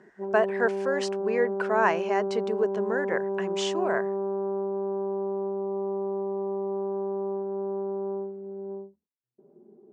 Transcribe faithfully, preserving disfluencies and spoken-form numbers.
But her first weird cry had to do with the murder, I'm sure.